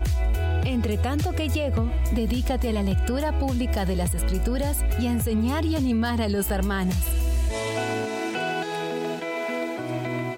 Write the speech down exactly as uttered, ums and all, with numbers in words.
Entre tanto que llego, dedícate a la lectura pública de las Escrituras y a enseñar y animar a los hermanos.